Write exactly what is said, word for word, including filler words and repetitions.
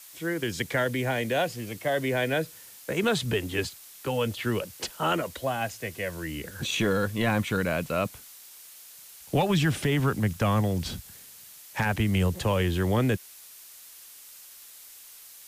through. There's a car behind us. There's a car behind us. They must have been just going through a ton of plastic every year. Sure. Yeah, I'm sure it adds up. What was your favorite McDonald's Happy Meal toy? Is there one that